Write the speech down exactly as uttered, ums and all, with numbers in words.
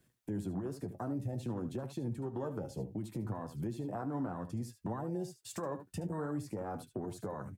There's a risk of unintentional injection into a blood vessel, which can cause vision abnormalities, blindness, stroke, temporary scabs, or scarring.